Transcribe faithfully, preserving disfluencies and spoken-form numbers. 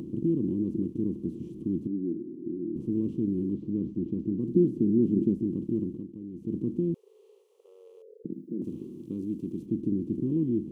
Партнером у нас маркировка существует в виде соглашения о государственном частном партнерстве. Нашим частным партнером компания СРПТ, Центр развития перспективных технологий.